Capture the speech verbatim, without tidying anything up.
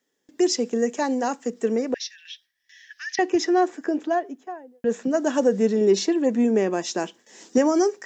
Bir şekilde kendini affettirmeyi başarır. Ancak yaşanan sıkıntılar iki aile arasında daha da derinleşir ve büyümeye başlar. Leman'ın